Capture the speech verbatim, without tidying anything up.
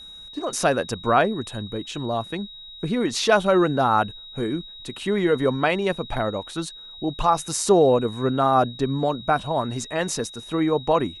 "Do not say that, Debray," returned Beauchamp, laughing, "for here is Chateau Renard, who, to cure you of your mania for paradoxes, will pass the sword of Renard de Montbaton, his ancestor, through your body."